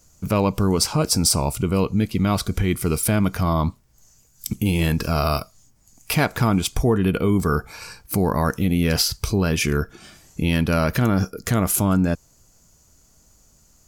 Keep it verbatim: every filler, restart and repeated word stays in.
developer was Hudson Soft, who developed Mickey Mousecapade for the Famicom, and uh, Capcom just ported it over for our N E S pleasure. And kind of kind of fun that